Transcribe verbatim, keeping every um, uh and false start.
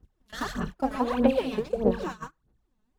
ค่ะ ก็ทำให้ได้อย่างที่พูดนะคะ